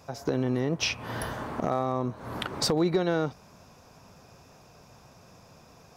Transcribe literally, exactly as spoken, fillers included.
less than an inch. Um, so we're gonna